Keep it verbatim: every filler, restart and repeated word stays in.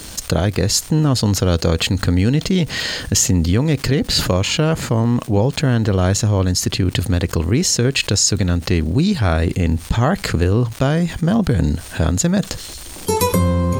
drei Gästen aus unserer deutschen Community. Es sind junge Krebsforscher vom Walter and Eliza Hall Institute of Medical Research, das sogenannte WEHI in Parkville bei Melbourne. Hören Sie mit.